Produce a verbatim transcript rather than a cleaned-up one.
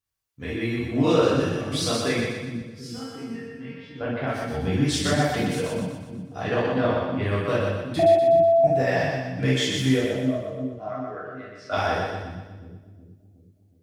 Maybe wood or something, something that makes you uncomfortable. Maybe it's drafting film. I don't know, you know, but do that makes you feel awkward inside.